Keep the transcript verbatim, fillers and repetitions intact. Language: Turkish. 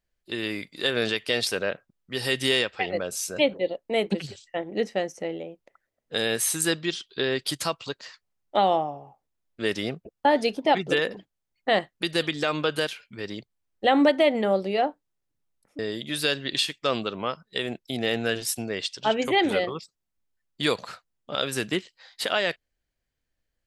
e, evlenecek gençlere bir hediye yapayım Evet. ben size. Nedir? Nedir? Lütfen, lütfen söyleyin. E, size bir e, kitaplık Aa, vereyim. sadece Bir kitaplık de mı? Heh. bir de bir lambader vereyim. Lambader ne oluyor? E, güzel bir ışıklandırma. Evin yine enerjisini değiştirir. Avize Çok güzel mi? olur. Yok. Avize değil. Şey,